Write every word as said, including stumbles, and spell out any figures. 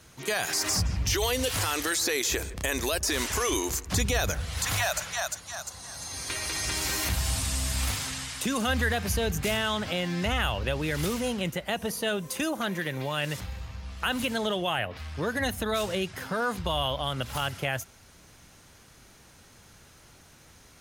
Guests, join the conversation and let's improve together. Together. Together. Together. two hundred episodes down, and now that we are moving into episode two hundred one, I'm getting a little wild. We're going to throw a curveball on the podcast.